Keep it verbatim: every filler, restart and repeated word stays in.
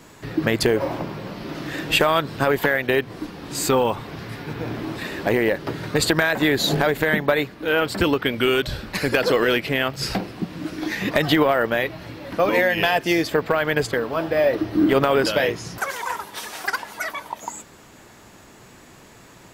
Me too. Sean, how we faring, dude? Sore. I hear you. Mister Matthews, how we faring, buddy? Yeah, I'm still looking good. I think that's what really counts. And you are, mate. Vote oh, Aaron yes. Matthews for Prime Minister. One day, you'll know One this day. face.